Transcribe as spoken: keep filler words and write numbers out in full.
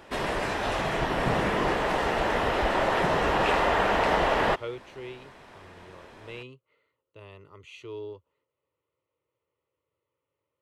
Poetry, and you're like me, then I'm sure